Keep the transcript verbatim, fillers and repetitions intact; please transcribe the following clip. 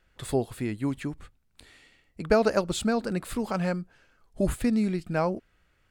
te volgen via YouTube. Ik belde El Besmelt en ik vroeg aan hem, hoe vinden jullie het nou